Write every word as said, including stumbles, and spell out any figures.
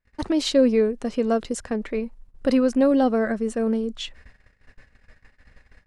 That may show you that he loved his country, but he was no lover of his own age.